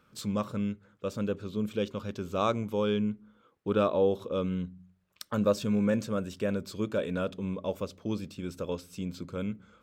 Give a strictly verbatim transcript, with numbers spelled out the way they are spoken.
zu machen, was man der Person vielleicht noch hätte sagen wollen oder auch ähm, an was für Momente man sich gerne zurückerinnert, um auch was Positives daraus ziehen zu können.